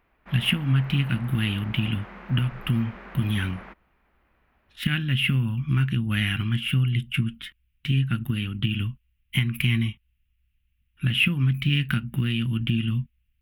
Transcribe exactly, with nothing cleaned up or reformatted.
Laco ma tye ka gweyo odilo dok tung kunyango. Cal laco ma kiwero macol licuc tye ka gweyo odilo en kene. Laco ma tye ka gweyo odilo